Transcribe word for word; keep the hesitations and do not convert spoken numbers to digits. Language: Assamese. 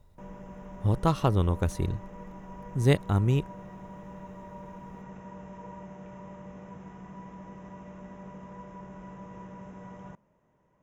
হতাশাজনক আছিল যে আমি